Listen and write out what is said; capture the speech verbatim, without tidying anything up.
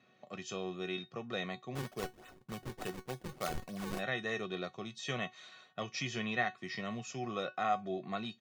risolvere il problema e comunque notizia di poco fa, un raid aereo della coalizione ha ucciso in Iraq vicino a Mosul Abu Malik